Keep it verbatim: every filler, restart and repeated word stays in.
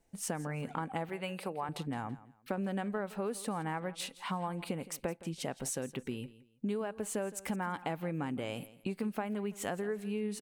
summary on everything you'll want to know, from the number of hosts to on average how long you can expect each episode to be. New episodes come out every Monday. You can find the week's other reviews